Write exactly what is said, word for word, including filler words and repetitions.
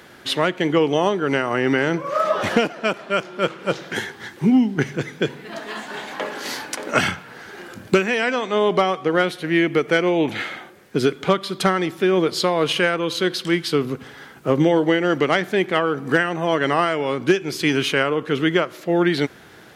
So I can go longer now, amen. But hey, I don't know about the rest of you, but that old, is it Puxatawny Phil that saw a shadow six weeks of, of more winter? But I think our groundhog in Iowa didn't see the shadow because we got forties and